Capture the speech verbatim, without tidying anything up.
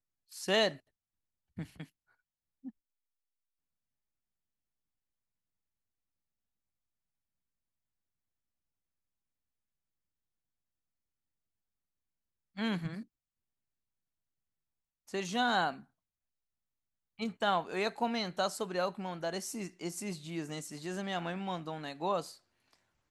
Sério? Uhum. Você já. Então, eu ia comentar sobre algo que me mandaram esses, esses dias, né? Esses dias a minha mãe me mandou um negócio.